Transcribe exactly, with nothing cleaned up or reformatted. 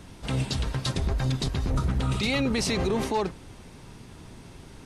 T N P S C Group four